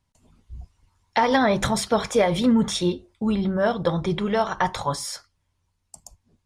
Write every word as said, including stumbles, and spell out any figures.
Alain est transporté à Vimoutiers où il meurt dans des douleurs atroces.